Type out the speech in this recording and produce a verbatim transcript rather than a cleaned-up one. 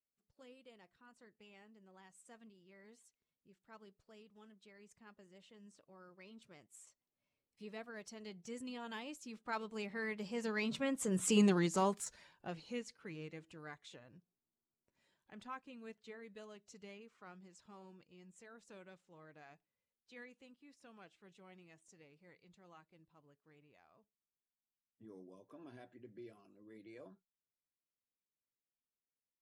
played in a concert band in the last seventy years, you've probably played one of Jerry's compositions or arrangements. If you've ever attended Disney on Ice, you've probably heard his arrangements and seen the results of his creative direction. I'm talking with Jerry Billick today from his home in Sarasota, Florida. Jerry, thank you so much for joining us today here at Interlochen Public Radio. You're welcome. I'm happy to be on the radio.